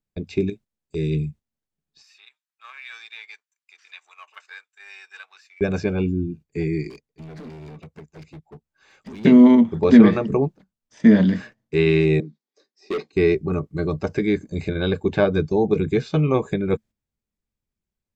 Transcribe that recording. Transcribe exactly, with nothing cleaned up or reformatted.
en Chile. Eh, Sí, no, yo diría que, que tienes buenos referentes de la música nacional eh, en lo que respecta al hip hop. Oye, Pero ¿te puedo hacer una dime, pregunta? sí, dale. Eh, si es que, bueno, me contaste que en general escuchabas de todo, pero ¿qué son los géneros